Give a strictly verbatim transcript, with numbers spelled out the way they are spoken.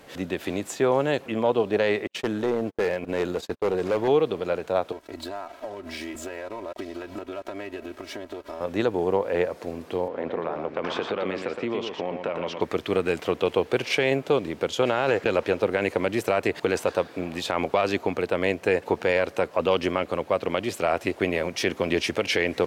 di definizione, in modo direi eccellente nel settore del lavoro, dove l'arretrato è già oggi zero, quindi la, la durata media del procedimento di lavoro è appunto entro l'anno. Il settore amministrativo sconta una scopertura del trentotto per cento di personale, la pianta organica magistrati, quella è stata diciamo quasi completamente coperta, ad oggi mancano quattro magistrati, quindi è un circa un dieci per cento.